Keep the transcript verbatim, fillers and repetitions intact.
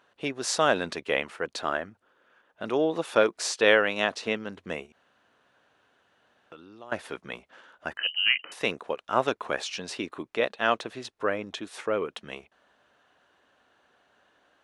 He was silent again for a time, and all the folks staring at him and me. The life of me, I could not think what other questions he could get out of his brain to throw at me.